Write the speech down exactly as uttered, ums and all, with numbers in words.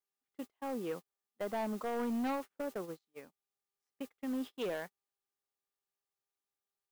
to tell you that I am going no further with you. Speak to me here."